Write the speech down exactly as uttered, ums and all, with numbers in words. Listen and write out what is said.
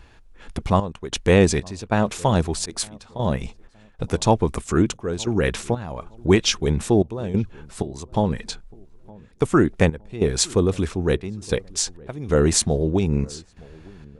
The plant which bears it is about five or six feet high. At the top of the fruit grows a red flower, which, when full blown, falls upon it. The fruit then appears full of little red insects, having very small wings.